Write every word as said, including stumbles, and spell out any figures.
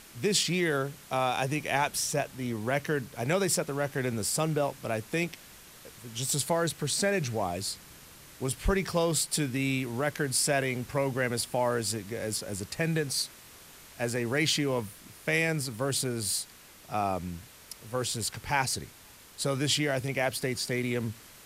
this year, uh, I think App set the record. I know they set the record in the Sun Belt, but I think just as far as percentage-wise, was pretty close to the record-setting program as far as, it, as as attendance, as a ratio of fans versus um, versus capacity. So this year, I think App State Stadium